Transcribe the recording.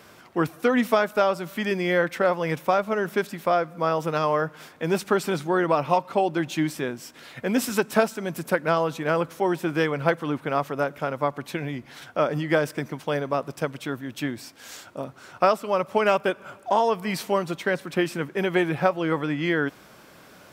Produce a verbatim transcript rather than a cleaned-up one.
We're thirty-five thousand feet in the air, traveling at five hundred fifty-five miles an hour, and this person is worried about how cold their juice is. And this is a testament to technology, and I look forward to the day when Hyperloop can offer that kind of opportunity, uh, and you guys can complain about the temperature of your juice. Uh, I also want to point out that all of these forms of transportation have innovated heavily over the years.